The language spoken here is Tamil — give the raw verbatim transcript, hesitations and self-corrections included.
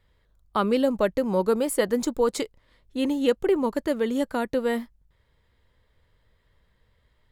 அமிலம் பட்டு முகமே சிதைஞ்சு போச்சு. இனி எப்படி முகத்த வெளிய காட்டுவேன்?